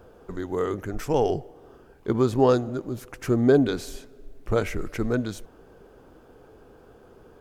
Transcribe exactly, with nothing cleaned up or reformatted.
We were in control. It was one that was tremendous pressure, tremendous